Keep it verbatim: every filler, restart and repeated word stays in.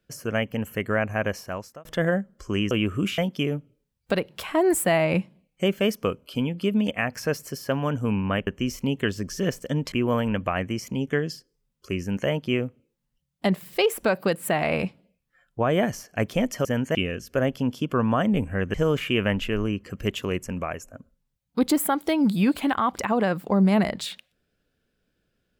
so that I can figure out how to sell stuff to her? Please, you who? Thank you. But it can say, hey, Facebook, can you give me access to someone who might that these sneakers exist and be willing to buy these sneakers? Please and thank you. And Facebook would say, why, yes, I can't tell her she is, but I can keep reminding her until she eventually capitulates and buys them. Which is something you can opt out of or manage.